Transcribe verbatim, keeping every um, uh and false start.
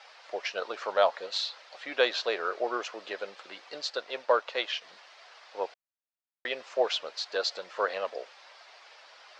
Fortunately for Malchus, a few days later orders were given for the instant embarkation of reinforcements destined for Hannibal.